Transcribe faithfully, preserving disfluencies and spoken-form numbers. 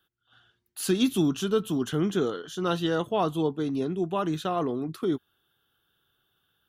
此一组织的组成者是那些画作被年度巴黎沙龙退